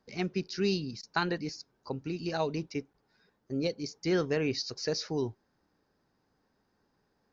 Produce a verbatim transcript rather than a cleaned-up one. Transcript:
The M P three standard is completely outdated, and yet is still very successful.